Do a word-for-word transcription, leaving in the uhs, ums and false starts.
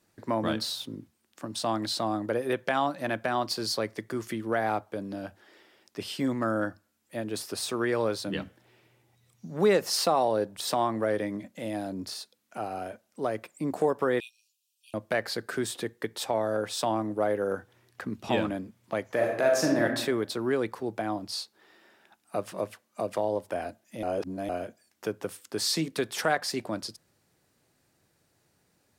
moments right. from song to song, but it, it balance and it balances like the goofy rap and the the humor and just the surrealism yeah. with solid songwriting and uh, like incorporating you know, Beck's acoustic guitar songwriter component yeah. like that. That's in there too. It's a really cool balance of of of all of that. And, uh, the the the, se- the track sequence.